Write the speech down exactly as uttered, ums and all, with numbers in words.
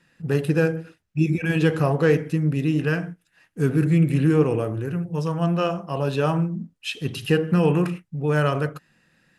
Belki de bir gün önce kavga ettiğim biriyle öbür gün gülüyor olabilirim. O zaman da alacağım etiket ne olur? Bu herhalde